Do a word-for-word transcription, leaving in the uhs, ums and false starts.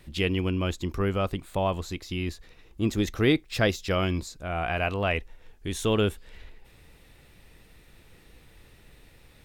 genuine most improver, I think five or six years into his career. Chase Jones uh, at Adelaide, who's sort of